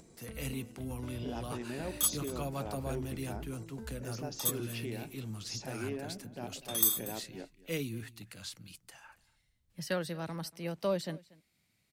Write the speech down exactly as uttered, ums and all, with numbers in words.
eri puolilla, jotka ovat avainmedian työn tukena rukoilee, niin ilman sitähän tästä työstä olisi ei yhtikäs mitään. Ja se olisi varmasti jo toisen